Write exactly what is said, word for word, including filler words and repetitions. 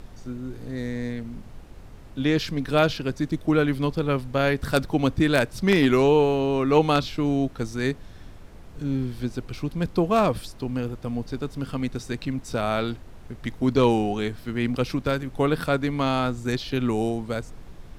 לי יש מגרש שרציתי כולה לבנות עליו בית חד קומתי לעצמי, לא, לא משהו כזה, וזה פשוט מטורף. זאת אומרת, אתה מוצא את עצמך מתעסק עם צה"ל, ופיקוד העורף, ועם רשות, כל אחד עם הזה שלו, ואז